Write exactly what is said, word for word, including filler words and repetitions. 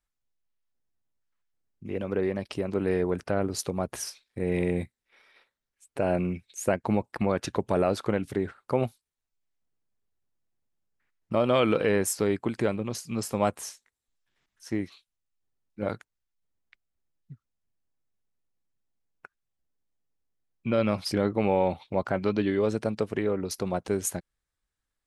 Bien, hombre, bien aquí dándole vuelta a los tomates. Eh, están, están como, como achicopalados con el frío. ¿Cómo? No, no, lo- eh, estoy cultivando unos, unos tomates. Sí, la- no, no, sino que como, como acá en donde yo vivo hace tanto frío, los tomates están.